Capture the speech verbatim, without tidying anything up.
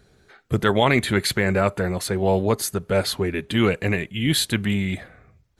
But they're wanting to expand out there, and they'll say, well, what's the best way to do it? And it used to be